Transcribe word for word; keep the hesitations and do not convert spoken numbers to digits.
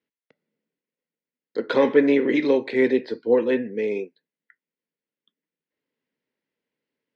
The company relocated to Portland, Maine.